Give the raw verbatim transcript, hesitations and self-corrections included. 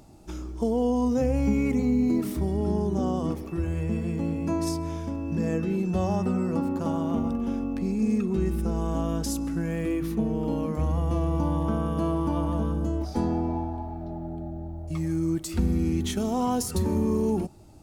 O Lady full of grace, Mary, Mother of God, be with us, pray for us. You teach us to